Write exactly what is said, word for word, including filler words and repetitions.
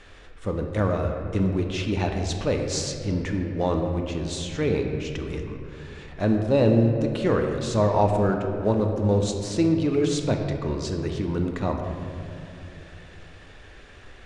from an era in which he had his place into one which is strange to him. And then the curious are offered one of the most singular spectacles in the human com-